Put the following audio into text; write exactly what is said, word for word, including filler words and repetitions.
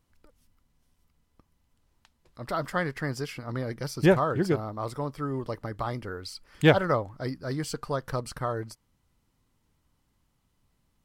I'm, t- I'm trying to transition. I mean, I guess it's yeah, cards. You're good. Um, I was going through like my binders. Yeah. I don't know. I, I used to collect Cubs cards.